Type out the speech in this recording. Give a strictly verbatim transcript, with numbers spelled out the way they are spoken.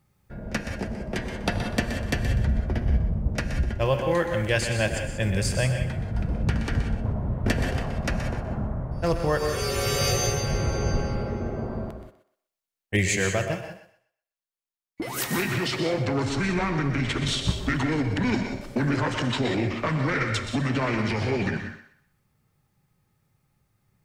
Teleport? I'm guessing that's in this thing. Teleport. Are you sure about that? Make your squad there are three landing beacons. They glow blue when we have control, and red when the Gaians are holding.